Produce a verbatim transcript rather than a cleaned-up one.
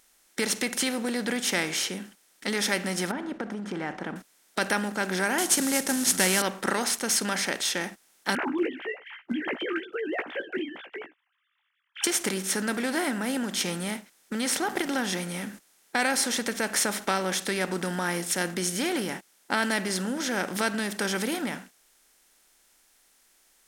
Перспективы были удручающие. Лежать на диване под вентилятором, потому как жара этим летом стояла просто сумасшедшая. А на улице не хотелось появляться в принципе. Сестрица, наблюдая мои мучения, внесла предложение. А раз уж это так совпало, что я буду маяться от безделья, а она без мужа в одно и в то же время...